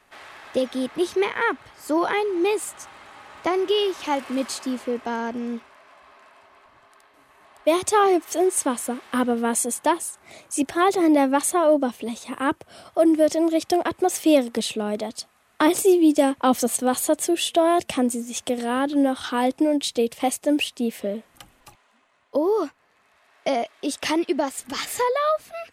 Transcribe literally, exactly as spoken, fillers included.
Der geht nicht mehr ab. So ein Mist. Dann gehe ich halt mit Stiefel baden. Bertha hüpft ins Wasser. Aber was ist das? Sie prallt an der Wasseroberfläche ab und wird in Richtung Atmosphäre geschleudert. Als sie wieder auf das Wasser zusteuert, kann sie sich gerade noch halten und steht fest im Stiefel. Oh, äh, ich kann übers Wasser laufen?